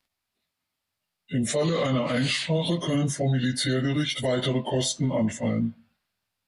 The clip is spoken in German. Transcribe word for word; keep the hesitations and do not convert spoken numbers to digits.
Im Falle einer Einsprache können vor Militärgericht weitere Kosten anfallen.